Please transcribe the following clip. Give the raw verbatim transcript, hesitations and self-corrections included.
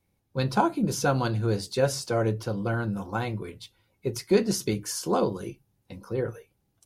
When talking to someone who has just started to learn the language, it's good to speak slowly and clearly.